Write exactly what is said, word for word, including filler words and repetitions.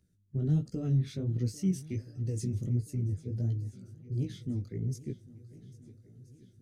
Вона актуальніша в російських дезінформаційних виданнях, ніж на українських.